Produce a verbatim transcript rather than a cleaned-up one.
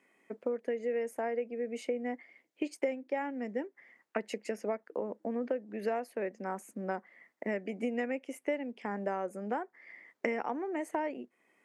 Röportajı vesaire gibi bir şeyine hiç denk gelmedim açıkçası. Bak, o onu da güzel söyledin aslında. Eee, bir dinlemek isterim kendi ağzından. Eee, ama mesela